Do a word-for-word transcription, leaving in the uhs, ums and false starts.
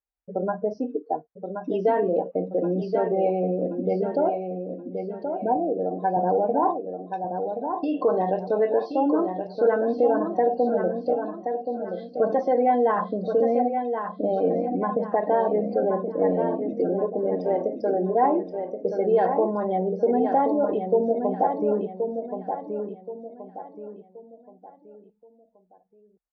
de forma específica y darle el permiso de, de editor, de editor, ¿vale? Le vamos a dar a guardar, le vamos a dar a guardar y con el resto de personas solamente van a estar como lector. Pues estas serían las funciones eh, más destacadas dentro de, de, de un documento de texto de Drive, que sería cómo añadir comentarios y cómo compartir y cómo compartir y cómo compartir y cómo compartir y cómo compartir.